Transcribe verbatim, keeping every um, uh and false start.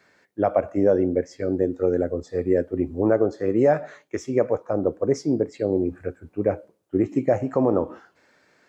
la partida de inversión dentro de la Consejería de Turismo. Una consejería que sigue apostando por esa inversión en infraestructuras turísticas y, cómo no,